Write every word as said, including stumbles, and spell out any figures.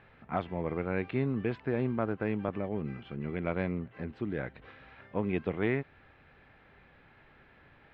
Asmo berberarekin beste hainbat eta hainbat lagun, soinugelaren entzuleak. Ongi etorri.